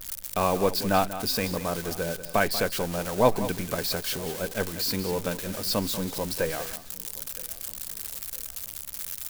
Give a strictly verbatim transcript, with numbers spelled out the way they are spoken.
Uh, what's not the same about it is that bisexual men are welcome to be bisexual at every single event. In some swing clubs, they are.